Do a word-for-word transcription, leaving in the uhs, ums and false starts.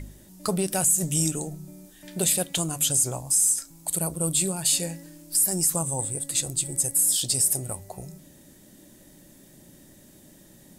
Kobieta z Sybiru, doświadczona przez los, która urodziła się w Stanisławowie w tysiąc dziewięćset trzydziestym roku.